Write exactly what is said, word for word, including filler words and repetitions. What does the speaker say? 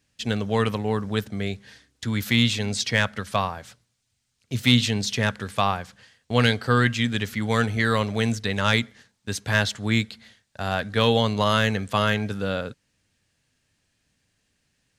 in the word of the Lord with me to Ephesians chapter five. Ephesians chapter five. I want to encourage you that if you weren't here on Wednesday night this past week, uh, go online and find the